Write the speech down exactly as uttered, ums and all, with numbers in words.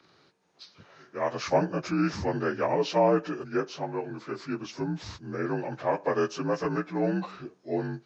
Ja, das schwankt natürlich von der Jahreszeit. Jetzt haben wir ungefähr vier bis fünf Meldungen am Tag bei der Zimmervermittlung und